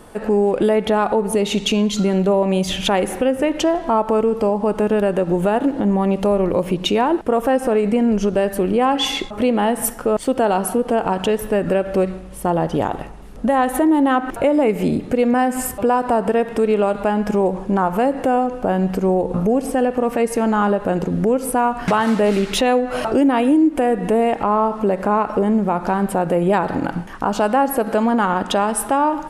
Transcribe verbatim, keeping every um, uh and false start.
Cu legea optzeci și cinci din două mii șaisprezece a apărut o hotărâre de guvern în Monitorul Oficial. Profesorii din județul Iași primesc o sută la sută aceste drepturi salariale. De asemenea, elevii primesc plata drepturilor pentru navetă, pentru bursele profesionale, pentru bursa, bani de liceu, înainte de a pleca în vacanța de iarnă. Așadar, săptămâna aceasta,